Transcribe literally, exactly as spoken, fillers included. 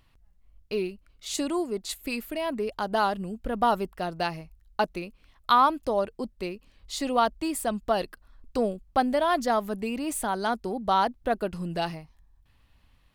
ਇਹ ਸ਼ੁਰੂ ਵਿੱਚ ਫੇਫੜਿਆਂ ਦੇ ਅਧਾਰ ਨੂੰ ਪ੍ਰਭਾਵਿਤ ਕਰਦਾ ਹੈ ਅਤੇ ਆਮ ਤੌਰ ਉੱਤੇ ਸ਼ੁਰੂਆਤੀ ਸੰਪਰਕ ਤੋਂ ਪੰਦਰਾਂ ਜਾਂ ਵਧੇਰੇ ਸਾਲਾਂ ਤੋਂ ਬਾਅਦ ਪ੍ਰਗਟ ਹੁੰਦਾ ਹੈ।